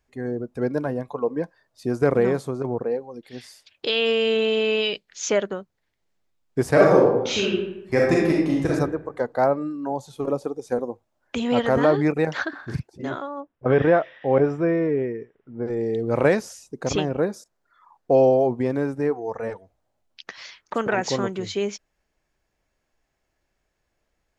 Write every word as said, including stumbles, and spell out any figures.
que te venden allá en Colombia? Si es de No. res o es de borrego, ¿de qué es? Eh, cerdo. De cerdo. Sí. Fíjate que qué interesante porque acá no se suele hacer de cerdo. ¿De Acá verdad? la birria, sí, No. la birria o es de, de res, de carne Sí, de res, o vienes de borrego. con Son con lo razón, yo que... sí.